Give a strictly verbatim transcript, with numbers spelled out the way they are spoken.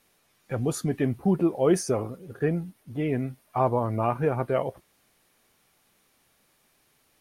Er muss mit dem Pudel Äußeren gehen, aber nachher hat er auch